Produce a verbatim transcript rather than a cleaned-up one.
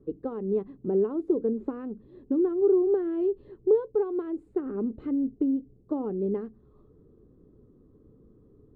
ก่อนเนี่ยมาเล่าสู่กันฟังน้องๆรู้ไหมเมื่อประมาณ สามพัน ปีก่อนเนี่ยนะ